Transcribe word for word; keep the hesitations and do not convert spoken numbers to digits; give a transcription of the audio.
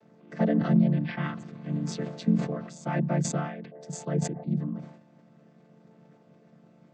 Cut an onion in half and insert two forks side by side to slice it evenly.